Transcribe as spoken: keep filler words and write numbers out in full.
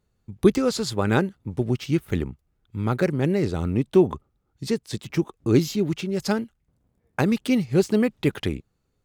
بہٕ تہ ٲسٕس ونان بہٕ وٕچھِ یہ فلم مگر مےٚ نے زاننُے توٚگ ز ژٕ تہ چھکھ أزۍ یہ وٕچھنۍ یژھان۔ امہ کنۍ ہیٔژ نہٕ مےٚ ٹکٹٕے۔